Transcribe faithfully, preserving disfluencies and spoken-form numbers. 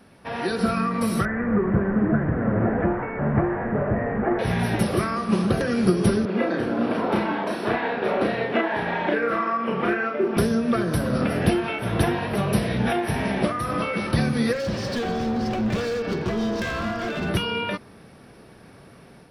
Yes, I'm a mandolin man. I'm a mandolin man. Yeah, I'm a mandolin man. Oh, give me extras and play the blues.